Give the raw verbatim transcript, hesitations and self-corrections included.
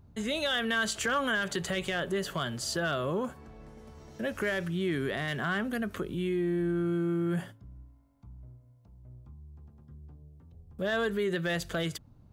I think I'm now strong enough to take out this one, so I'm gonna grab you and I'm gonna put you... Where would be the best place to